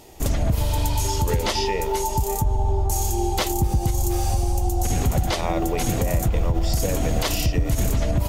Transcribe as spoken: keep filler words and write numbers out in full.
Real shit. I died way back in oh seven and shit.